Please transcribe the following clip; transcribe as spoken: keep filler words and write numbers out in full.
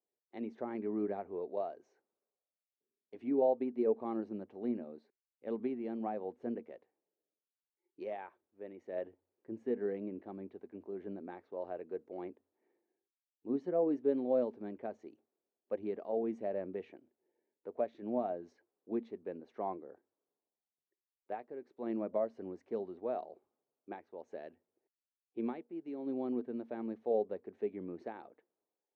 and he's trying to root out who it was. If you all beat the O'Connors and the Tolinos, it'll be the unrivaled syndicate. Yeah, Vinny said, considering and coming to the conclusion that Maxwell had a good point. Moose had always been loyal to Menkasi, but he had always had ambition. The question was, which had been the stronger? That could explain why Barson was killed as well, Maxwell said. He might be the only one within the family fold that could figure Moose out.